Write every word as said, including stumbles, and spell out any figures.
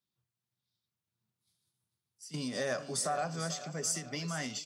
Sim, é, o Sarave eu acho que vai ser bem mais